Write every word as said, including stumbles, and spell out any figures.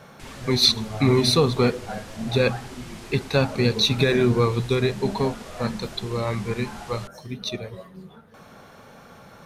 Mu isozwa rya etape ya Kigali-Rubavu dore uko batatu ba mbere bakurikiranye:.